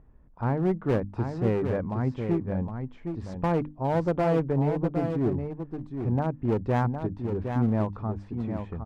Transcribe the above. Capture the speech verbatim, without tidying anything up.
I regret to I say regret that my treatment, my treatment, despite all that I have been able to do, cannot be adapted to the female constitution.